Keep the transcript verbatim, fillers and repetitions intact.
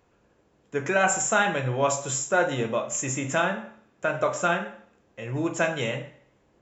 The class assignment was to study about C C Tan, Tan Tock San, and Wu Tsai Yen.